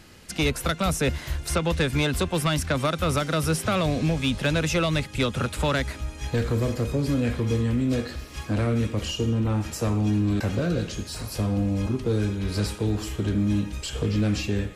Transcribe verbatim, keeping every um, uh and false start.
Ekstraklasy. W sobotę w Mielcu poznańska Warta zagra ze Stalą, mówi trener zielonych Piotr Tworek. Jako Warta Poznań, jako Beniaminek realnie patrzymy na całą tabelę, czy całą grupę zespołów, z którymi przychodzi nam się